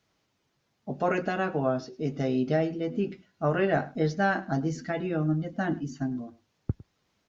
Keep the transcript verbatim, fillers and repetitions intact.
Oporretara goaz eta irailetik aurrera ez da aldizkari honetan izango.